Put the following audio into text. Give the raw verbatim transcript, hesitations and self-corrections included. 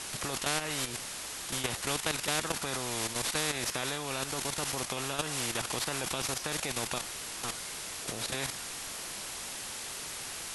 explotada y, y explota el carro, pero no sé, sale volando cosas por todos lados y las cosas le pasa a hacer que no pasa. Entonces